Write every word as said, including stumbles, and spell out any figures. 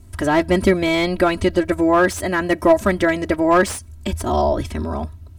because I've been through men going through the divorce and I'm the girlfriend during the divorce. It's all ephemeral.